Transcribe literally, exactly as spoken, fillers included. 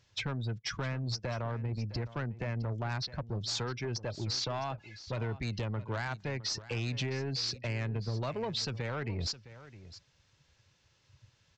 terms of trends that are maybe different than the last couple of surges that we saw, whether it be demographics, ages, and the level of severity?